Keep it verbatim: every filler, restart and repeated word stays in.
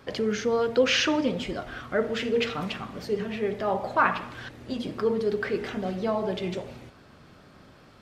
就是说都收进去的，而不是一个长长的，所以它是到胯这，一举胳膊就都可以看到腰的这种。